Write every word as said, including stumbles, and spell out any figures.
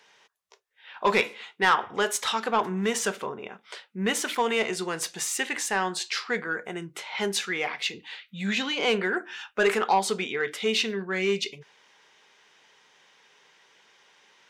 Okay, now let's talk about misophonia. Misophonia is when specific sounds trigger an intense reaction, usually anger, but it can also be irritation, rage, and